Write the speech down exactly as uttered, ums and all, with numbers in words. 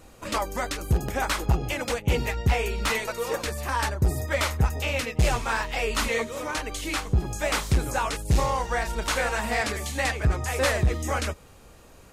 My records impeccable. Anywhere in the A, nigga. My tip is high to respect. I N and M I A, nigga. I'm trying to keep it professional. Cause all this tongue wrestling finna have me snapping. I'm telling you, run the